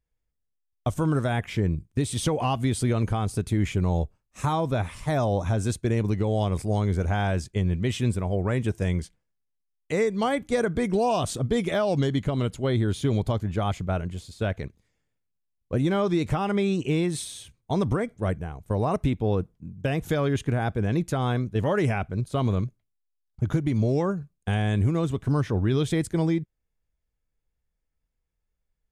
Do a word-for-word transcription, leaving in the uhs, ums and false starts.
Affirmative action. This is so obviously unconstitutional. How the hell has this been able to go on as long as it has in admissions and a whole range of things? It might get a big loss. A big L may be coming its way here soon. We'll talk to Josh about it in just a second. But, you know, the economy is on the brink right now. For a lot of people, bank failures could happen anytime. They've already happened, some of them. There could be more. And who knows what commercial real estate is going to lead.